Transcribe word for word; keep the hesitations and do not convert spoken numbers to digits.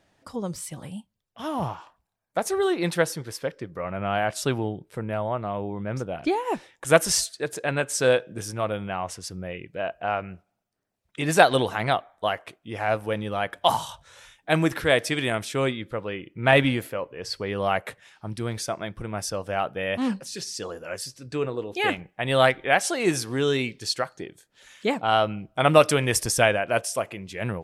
call them silly. Oh, that's a really interesting perspective, Bron, and I actually will, from now on, I will remember that. Yeah. Because that's a, it's, and that's a, this is not an analysis of me, but um, it is that little hang up like you have when you're like, oh, and with creativity, I'm sure you probably, maybe you felt this where you're like, I'm doing something, putting myself out there. Mm. It's just silly though. It's just doing a little yeah. thing. And you're like, it actually is really destructive. Yeah. Um, and I'm not doing this to say that. That's like in general.